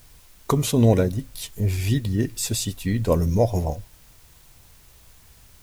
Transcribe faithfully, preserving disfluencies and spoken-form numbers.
Comme son nom l'indique, Villiers se situe dans le Morvan.